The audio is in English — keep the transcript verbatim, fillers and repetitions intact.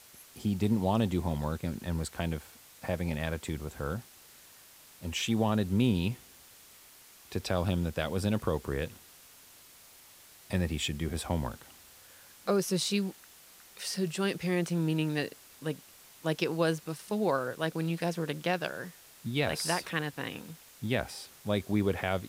he didn't want to do homework and, and was kind of having an attitude with her. And she wanted me to tell him that that was inappropriate and that he should do his homework. Oh, so she, so joint parenting meaning that like, like it was before, like when you guys were together. Yes. Like that kind of thing. Yes. Like we would have